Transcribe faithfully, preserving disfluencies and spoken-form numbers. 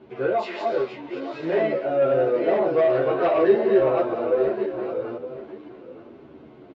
D'ailleurs, mais euh, là on va, on va parler.